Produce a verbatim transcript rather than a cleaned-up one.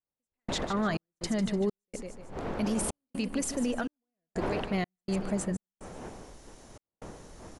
His eye turned towards it, and he seemed to be blissfully unaware of the great man near present.